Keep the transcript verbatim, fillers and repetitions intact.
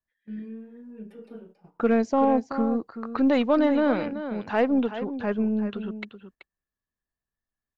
음. 좋다, 좋다. 그래서 그래서 그 그 근데 근데 이번에는 뭐 이번에는 뭐 다이빙도 좋 다이빙도 좋 다이빙도 좋 다이빙도 좋